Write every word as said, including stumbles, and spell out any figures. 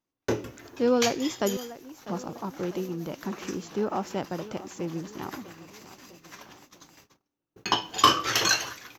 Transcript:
They will likely study the cost of operating in that country is still offset by the tax savings now.